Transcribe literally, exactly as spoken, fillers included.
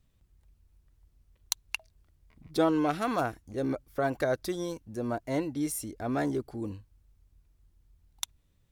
John Mahama yɛ frankatonyi dze ma N D C amanyɛkuw no.